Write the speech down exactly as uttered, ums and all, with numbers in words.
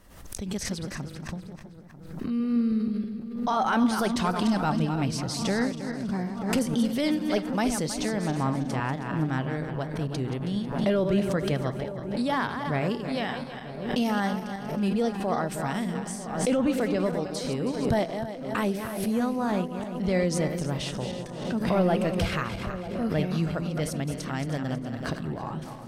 I think it's because we're comfortable. Mm, well, I'm just like talking about maybe my sister. Because even like my sister and my mom and dad, no matter what they do to me, it'll be forgivable. Yeah. Right? Yeah. And maybe like for our friends, it'll be forgivable too. But I feel like there's a threshold okay. or like a cap. Okay. Like you hurt me this many times and then I'm going to cut you off.